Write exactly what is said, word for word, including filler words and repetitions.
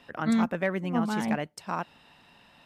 on mm. top of everything oh else. My. She's got a top